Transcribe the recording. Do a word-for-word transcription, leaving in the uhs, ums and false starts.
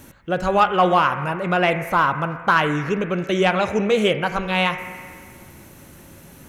แล้วถ้าว่าระหว่างนั้นไอ้แมลงสาบมันไต่ขึ้นไปบนเตียงแล้วคุณไม่เห็นนะทำไงอะ